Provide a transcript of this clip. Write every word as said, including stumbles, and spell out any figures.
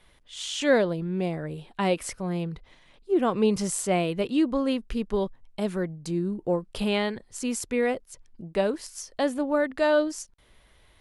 "Surely, Mary," I exclaimed, "you don't mean to say that you believe people ever do or can see spirits, ghosts, as the word goes?"